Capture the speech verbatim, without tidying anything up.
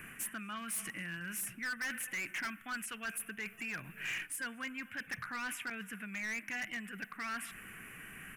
the most is, you're a red state, Trump won, so what's the big deal? So when you put the crossroads of America into the cross